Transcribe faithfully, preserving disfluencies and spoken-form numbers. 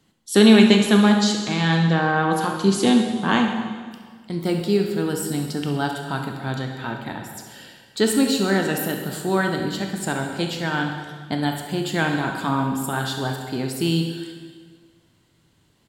So anyway, thanks so much, and uh, we'll talk to you soon. Bye. And thank you for listening to the Left Pocket Project podcast. Just make sure, as I said before, that you check us out on Patreon, and that's patreon.com slash leftpoc.